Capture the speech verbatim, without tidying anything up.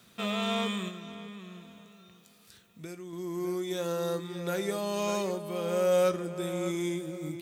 به رویم نیاوردی